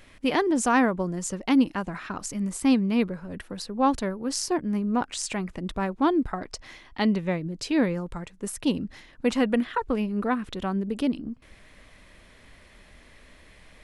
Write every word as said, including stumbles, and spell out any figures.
The undesirableness of any other house in the same neighbourhood for Sir Walter was certainly much strengthened by one part, and a very material part of the scheme, which had been happily engrafted on the beginning.